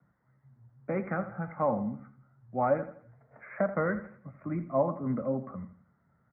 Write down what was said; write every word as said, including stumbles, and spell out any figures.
Bakers have homes, while shepherds sleep out in the open.